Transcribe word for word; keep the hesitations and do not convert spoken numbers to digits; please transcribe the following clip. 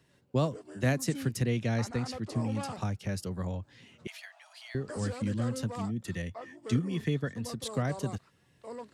Well, that's it for today, guys. Thanks for tuning into Podcast Overhaul. If you're new here or if you learned something new today, do me a favor and subscribe to the